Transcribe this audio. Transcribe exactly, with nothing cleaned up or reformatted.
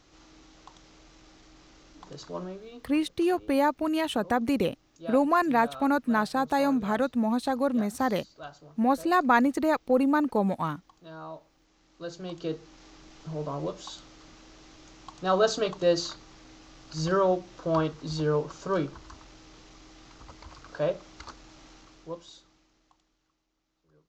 খ্রিস্টীয় পেয়া ᱯᱩᱱᱭᱟ ᱥᱚᱛᱟᱵᱫᱤ ᱨᱮ ᱨᱳᱢᱟᱱ ᱨᱟᱡᱽᱯᱚᱱᱚᱛ ᱱᱟᱥᱟᱣ ᱛᱟᱭᱚᱢ ᱵᱷᱟᱨᱚᱛ ᱢᱚᱦᱟᱥᱟᱜᱚᱨ ᱢᱮᱥᱟᱨᱮ ᱢᱚᱥᱞᱟ ᱵᱟᱹᱱᱤᱡᱽ ᱨᱮᱭᱟᱜ ᱯᱚᱨᱤᱢᱟᱱ ᱠᱚᱢᱚᱜᱼᱟ᱾ Let's make it, hold on, whoops. Now let's make this zero point zero three. Okay. Whoops.